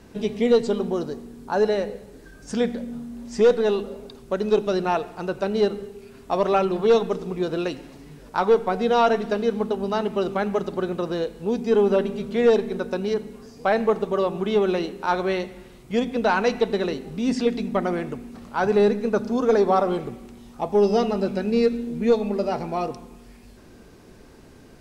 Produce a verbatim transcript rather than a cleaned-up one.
இங்கே கீழே செல்லும் பொழுது அதிலே ஸ்லிட் சேறுகள் படிந்திருப்பதினால் அந்த தண்ணீர் அவர்களால் உபயோகப்படுத்த முடிவதில்லை. ஆகவே பதினாறு அடி தண்ணீர் மட்டும்தான் இப்பொழுது பயன்படுத்தப்படுகின்றது. நூற்றி இருபது அடிக்கு கீழே இருக்கின்ற தண்ணீர் பயன்படுத்தப்பட முடியவில்லை. ஆகவே இருக்கின்ற அணைக்கட்டுகளை டீஸ்லிட்டிங் பண்ண வேண்டும், அதில் இருக்கின்ற தூர்களை வார வேண்டும். அப்பொழுதுதான் அந்த தண்ணீர் உபயோகமுள்ளதாக மாறும்.